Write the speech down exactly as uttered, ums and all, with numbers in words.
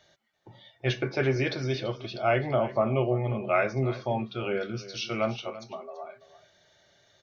Er spezialisierte sich auf durch eigene auf Wanderungen und Reisen geformte realistische Landschaftsmalerei.